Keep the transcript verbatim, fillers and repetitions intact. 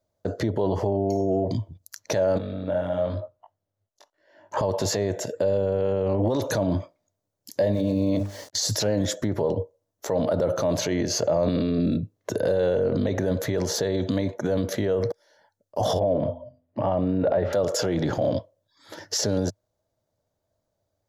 people who can, uh, how to say it, uh, welcome any strange people from other countries and uh, make them feel safe, make them feel home. And I felt really home since